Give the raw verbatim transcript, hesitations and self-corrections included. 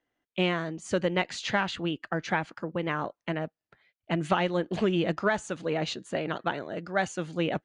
And so the next trash week, our trafficker went out and, uh, and violently, aggressively, I should say, not violently, aggressively